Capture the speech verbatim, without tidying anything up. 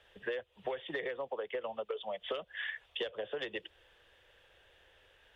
dire voici les raisons pour lesquelles on a besoin de ça. Puis après ça, les députés